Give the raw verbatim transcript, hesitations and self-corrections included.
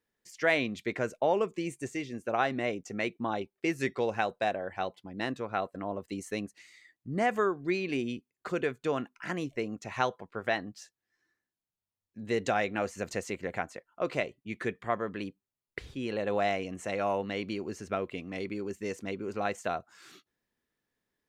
strange because all of these decisions that I made to make my physical health better, helped my mental health and all of these things, never really could have done anything to help or prevent the diagnosis of testicular cancer. Okay, you could probably peel it away and say, oh, maybe it was the smoking, maybe it was this, maybe it was lifestyle.